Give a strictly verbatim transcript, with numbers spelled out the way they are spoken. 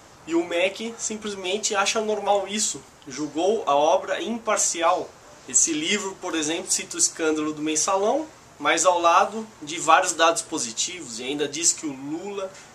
E o M E C simplesmente acha normal isso, julgou a obra imparcial. Esse livro, por exemplo, cita o escândalo do mensalão, mas ao lado de vários dados positivos, e ainda diz que o Lula